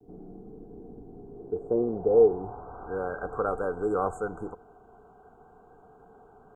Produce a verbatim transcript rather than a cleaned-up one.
The same day uh, I put out that video, all of a sudden people